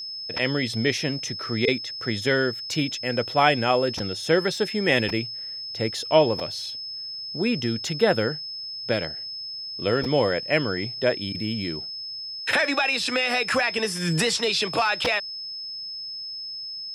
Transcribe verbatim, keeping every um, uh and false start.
Emory's mission to create, preserve, teach, and apply knowledge in the service of humanity takes all of us. We do together better. Learn more at emory dot e d u. Hey everybody, it's your man Head Crack, and this is the Dish Nation Podcast.